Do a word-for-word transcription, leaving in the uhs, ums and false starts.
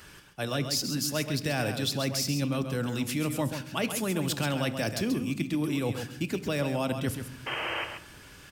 I like, it's like his dad. I just like seeing him out there in a Leaf uniform. Mike Foligno was kind of like that too. He could do it, you know, he could play at a lot of different...